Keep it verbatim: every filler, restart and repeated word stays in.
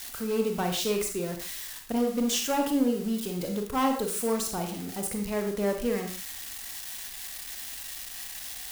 created by Shakespeare, but have been strikingly weakened and deprived of force by him as compared with their appearance.